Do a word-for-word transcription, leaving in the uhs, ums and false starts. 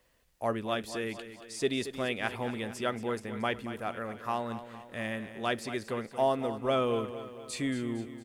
R B Leipzig. City is playing at home against Young Boys. They might be without Erling Haaland. And Leipzig is going on the road to